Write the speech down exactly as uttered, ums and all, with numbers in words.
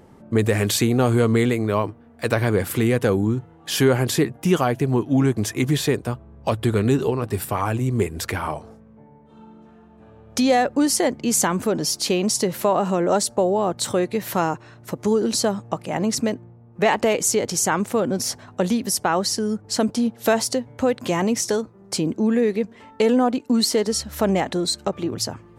Men da han senere hører meldingen om, at der kan være flere derude, søger han selv direkte mod ulykkens epicenter og dykker ned under det farlige menneskehav. De er udsendt i samfundets tjeneste for at holde os borgere trygge fra forbrydelser og gerningsmænd. Hver dag ser de samfundets og livets bagside som de første på et gerningssted til en ulykke, eller når de udsættes for nærdødsoplevelser.